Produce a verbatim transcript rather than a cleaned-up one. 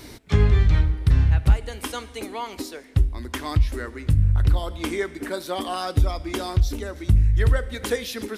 Have I done something wrong, sir? On the contrary, I called you here because our odds are beyond scary. Your reputation